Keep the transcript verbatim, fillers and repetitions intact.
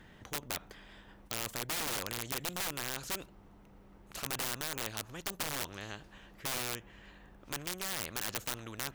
พวกแบบเอ่อไฟเบอร์เหลวอะไรเยอะนิดนึงนะฮะซึ่งธรรมดามากเลยครับไม่ต้องเป็นห่วงนะฮะคือมันง่ายๆมันอาจจะฟังดูน่า